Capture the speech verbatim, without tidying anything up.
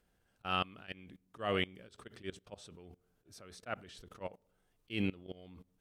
um, and growing as quickly as possible. So establish the crop in the warm